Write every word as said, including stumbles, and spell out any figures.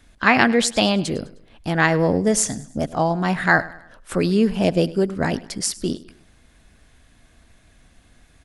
I understand you, and I will listen with all my heart, for you have a good right to speak.